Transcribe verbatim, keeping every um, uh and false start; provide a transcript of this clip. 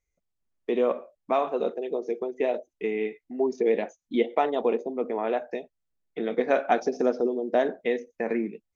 pero vamos a tener consecuencias eh, muy severas. Y España, por ejemplo, que me hablaste, en lo que es acceso a la salud mental es terrible.